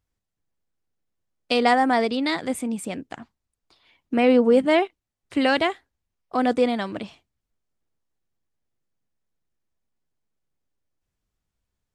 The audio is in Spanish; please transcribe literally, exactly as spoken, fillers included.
El hada madrina de Cenicienta. Merryweather, Flora o no tiene nombre.